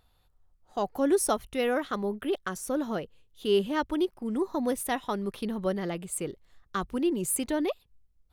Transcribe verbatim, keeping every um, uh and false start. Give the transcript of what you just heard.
সকলো ছফ্টৱেৰৰ সামগ্ৰী আচল হয় সেয়েহে আপুনি কোনো সমস্যাৰ সন্মুখীন হ'ব নালাগিছিল। আপুনি নিশ্চিত নে?